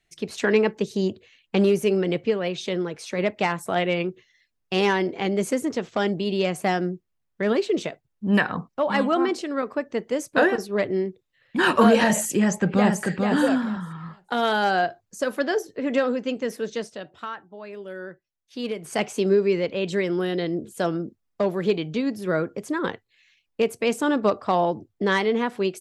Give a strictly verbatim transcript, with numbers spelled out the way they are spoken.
keeps turning up the heat and using manipulation, like straight up gaslighting. And, and this isn't a fun B D S M relationship. No. Oh, I will mention real quick that this book oh, yeah. was written. Oh, uh, yes. Yes. The book. Yes, the book. Yes, uh, so for those who don't, who think this was just a pot boiler, heated, sexy movie that Adrian Lynn and some overheated dudes wrote, it's not. It's based on a book called Nine and a Half Weeks